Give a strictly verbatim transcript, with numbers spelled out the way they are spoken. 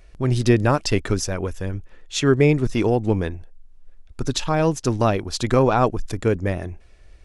When he did not take Cosette with him, she remained with the old woman. But the child's delight was to go out with the good man.